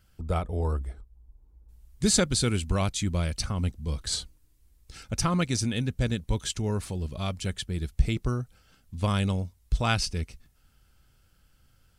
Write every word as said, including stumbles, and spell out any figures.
dot org. This episode is brought to you by Atomic Books. Atomic is an independent bookstore full of objects made of paper, vinyl, plastic,